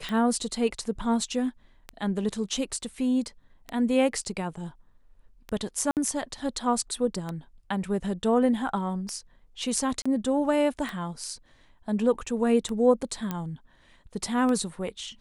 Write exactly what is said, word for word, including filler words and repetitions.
cows to take to the pasture, and the little chicks to feed, and the eggs to gather. But at sunset her tasks were done, and with her doll in her arms, she sat in the doorway of the house and looked away toward the town, the towers of which